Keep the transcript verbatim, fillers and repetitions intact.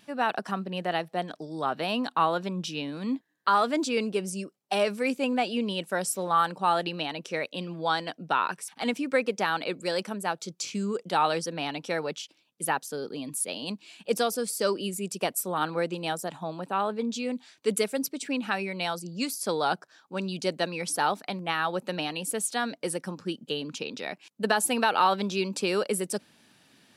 About a company that I've been loving, Olive and June. Olive and June gives you everything that you need for a salon-quality manicure in one box. And if you break it down, it really comes out to two dollars a manicure, which is absolutely insane. It's also so easy to get salon-worthy nails at home with Olive and June. The difference between how your nails used to look when you did them yourself and now with the Mani system is a complete game changer. The best thing about Olive and June, too, is it's a